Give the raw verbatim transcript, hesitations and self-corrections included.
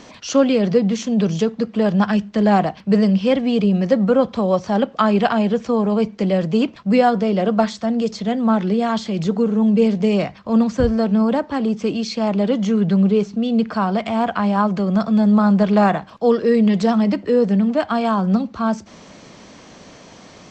Şol ýerde düşündirjekdiklerini aýtdylar. Biziň her birimizi bir otaga salyp aýry-aýry sorag etdiler diýip bu ýagdaýlary başdan geçiren marly ýaşaýjy gurrun berdi. Onuň sözlerine görä polisiýa işgärleri Judyň resmi nikaly är aýaldygyna ynanmandyrlar. Ol öýüne jaň edip özüniň we aýalynyň pas